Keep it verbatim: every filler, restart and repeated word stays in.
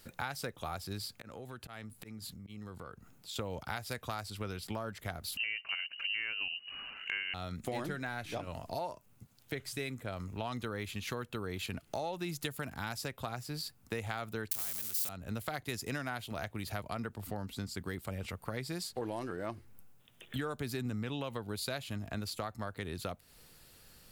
asset classes, and over time things mean revert. So asset classes, whether it's large caps, um, international, yep. all fixed income, long duration, short duration, all these different asset classes, they have their time in the sun. And the fact is, international equities have underperformed since the great financial crisis. Or longer, yeah. Europe is in the middle of a recession, and the stock market is up.